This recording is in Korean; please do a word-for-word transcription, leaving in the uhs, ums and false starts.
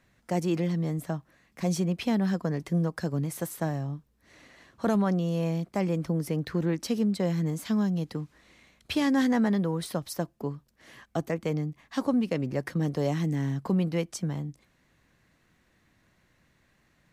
까지 일을 하면서 간신히 피아노 학원을 등록하곤 했었어요. 홀어머니에 딸린 동생 둘을 책임져야 하는 상황에도 피아노 하나만은 놓을 수 없었고 어떨 때는 학원비가 밀려 그만둬야 하나 고민도 했지만